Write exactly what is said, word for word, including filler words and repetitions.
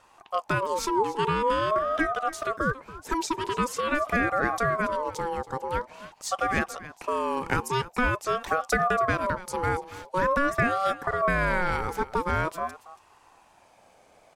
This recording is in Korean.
일단 이십육 일에는 연기를 치르고 삼십 일에는 스리랑카로 입장하는 일정이었거든요. 지금 아직 그 아직까지 결정된 바는 없지만 양달 사이에 코로나 사태가 좀